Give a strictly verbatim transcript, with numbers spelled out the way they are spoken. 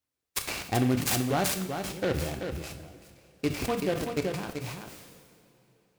And when God heard that, it pointed out what they have.